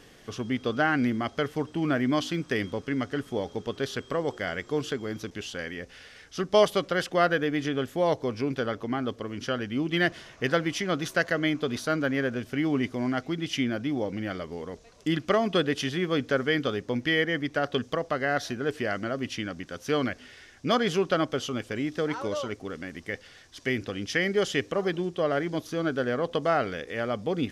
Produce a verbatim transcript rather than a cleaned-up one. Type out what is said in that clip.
Ho subito danni, ma per fortuna rimossi in tempo prima che il fuoco potesse provocare conseguenze più serie. Sul posto tre squadre dei Vigili del Fuoco, giunte dal comando provinciale di Udine e dal vicino distaccamento di San Daniele del Friuli, con una quindicina di uomini al lavoro. Il pronto e decisivo intervento dei pompieri ha evitato il propagarsi delle fiamme alla vicina abitazione. Non risultano persone ferite o ricorse alle cure mediche. Spento l'incendio, si è provveduto alla rimozione delle rotoballe e alla bonifica